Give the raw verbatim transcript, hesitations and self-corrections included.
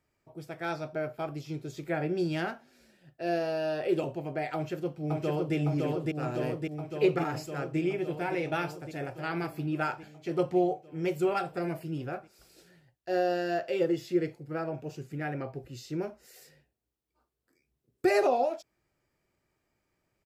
questa casa per far disintossicare Mia. Uh, e dopo vabbè a un certo punto delirio totale e basta, delirio totale e basta, cioè la trama finiva, cioè dopo mezz'ora la trama finiva uh, e si recuperava un po' sul finale ma pochissimo, però